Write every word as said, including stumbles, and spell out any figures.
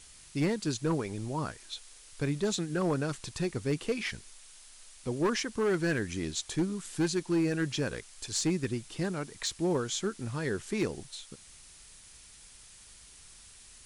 The ant is knowing and wise, but he doesn't know enough to take a vacation. The worshipper of energy is too physically energetic to see that he cannot explore certain higher fields.